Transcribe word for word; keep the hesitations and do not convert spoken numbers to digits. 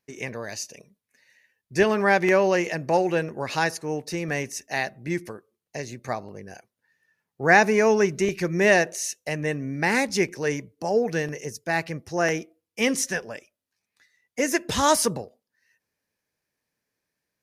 interesting. Dylan Ravioli and Bolden were high school teammates at Beaufort, as you probably know. Ravioli decommits, and then magically Bolden is back in play instantly. Is it possible